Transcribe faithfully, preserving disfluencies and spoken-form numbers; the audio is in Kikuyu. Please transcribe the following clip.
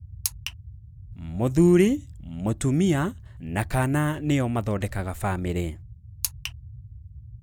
Muthuri, mutumia na kana nĩo mathondekaga bamĩrĩ.